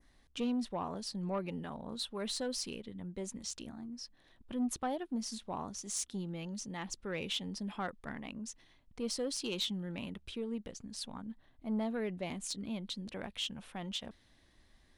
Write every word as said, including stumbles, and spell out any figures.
James Wallace and Morgan Knowles were associated in business dealings, but in spite of Missus Wallace's schemings and aspirations and heartburnings, the association remained a purely business one, and never advanced an inch in the direction of friendship.